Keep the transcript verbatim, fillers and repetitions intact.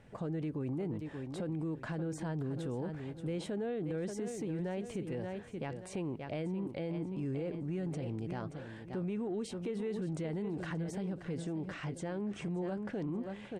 거느리고 있는 전국 간호사 노조 내셔널 너스스 유나이티드 약칭 엔 엔 유의 위원장입니다. 또 미국 오십 개 주에 존재하는 간호사 협회 중 가장 규모가 큰